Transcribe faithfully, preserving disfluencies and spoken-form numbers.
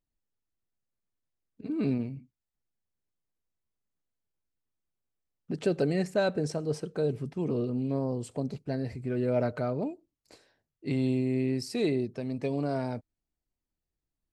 Mm. De hecho, también estaba pensando acerca del futuro, de unos cuantos planes que quiero llevar a cabo. Y sí, también tengo una